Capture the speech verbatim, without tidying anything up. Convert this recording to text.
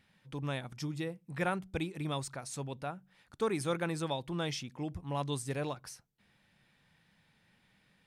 turnaja v jude Grand Prix Rimavská Sobota, ktorý zorganizoval tunajší klub Mladosť Relax.